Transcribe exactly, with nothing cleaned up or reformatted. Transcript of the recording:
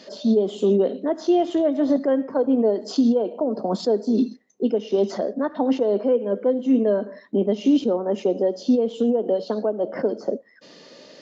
企业书院。那企业书院就是跟特定的企业共同设计一个学程，那同学也可以呢根据呢你的需求呢选择企业书院的相关的课程。